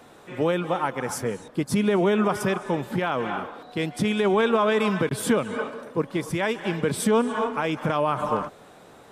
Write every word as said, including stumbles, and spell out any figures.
vuelva a crecer, que Chile vuelva a ser confiable, que en Chile vuelva a haber inversión, porque si hay inversión, hay trabajo.